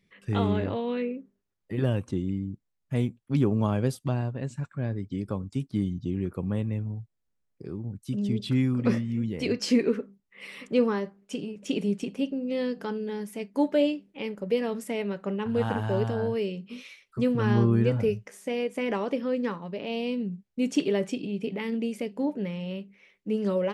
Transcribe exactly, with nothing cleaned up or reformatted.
Thì Trời ơi. ý là chị hay ví dụ ngoài Vespa với ét hát ra thì chị còn chiếc gì chị recommend em không? Kiểu một chiếc chill Ừ, chill đi vui vẻ. chịu chịu. Nhưng mà chị chị thì chị thích ờ, con ờ, xe coupe ấy, em có biết không, xe mà còn năm mươi phân khối À, thôi. cúp Nhưng năm mà mươi đó như hả? thì xe xe đó thì hơi nhỏ với em. Như chị là chị thì đang đi xe coupe nè, đi ngầu lắm.